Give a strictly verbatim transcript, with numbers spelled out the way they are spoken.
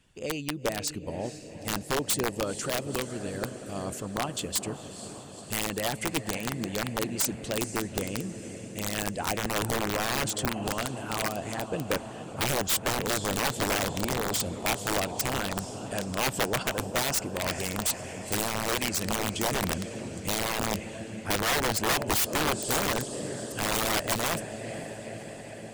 A A U basketball, and folks have uh, traveled over there uh, from Rochester. And after the game, the young ladies had played their game, and I don't know who lost, who won, how it happened, but I have spent over an awful lot of years, an awful lot of time, and an awful lot of basketball games for young ladies and young gentlemen, and I've always loved the spirit there, uh, and after